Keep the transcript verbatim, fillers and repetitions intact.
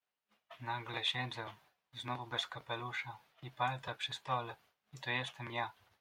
"Nagle siedzę, znowu bez kapelusza i palta przy stole i to jestem ja."